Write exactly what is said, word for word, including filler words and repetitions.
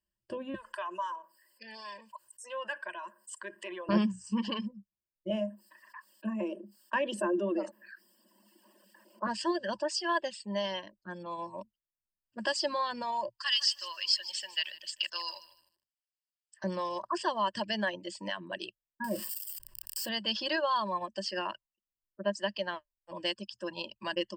というかまあ、うん、必要だから作ってるような、うんね、はい。愛理さんどうですか？あ、そうで、私はですね、あの、私もあの、彼氏と一緒に住んでるんですけど、あの、朝は食べないんですね、あんまり。はい。それで昼は、まあ、私が、私だけなので、適当に、まあ、冷凍